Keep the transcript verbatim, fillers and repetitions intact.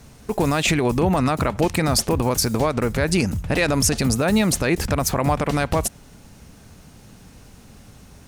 Начали у дома на Кропоткина сто двадцать два дробь один. Рядом с этим зданием стоит трансформаторная подстанция.